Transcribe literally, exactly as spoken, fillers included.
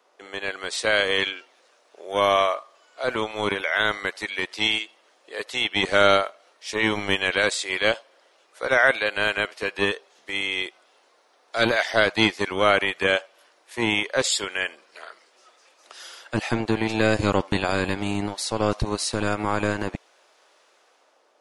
من المسائل والأمور العامة التي يأتي بها شيء من الأسئلة، فلعلنا نبتدئ بالأحاديث الواردة في السنن. نعم. الحمد لله رب العالمين، والصلاة والسلام على نبي